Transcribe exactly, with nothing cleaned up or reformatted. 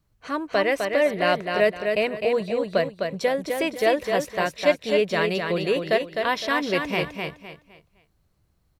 हम परस्पर लाभप्रद एम ओ यू पर जल्द से जल्द हस्ताक्षर किए जाने को लेकर आशान्वित हैं।